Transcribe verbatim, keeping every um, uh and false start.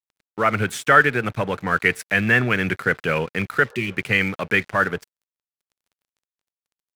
Robinhood started in the public markets and then went into crypto, and crypto became a big part of its